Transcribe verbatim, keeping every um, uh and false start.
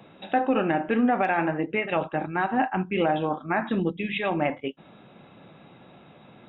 Està coronat per una barana de pedra alternada amb pilars ornats amb motius geomètrics.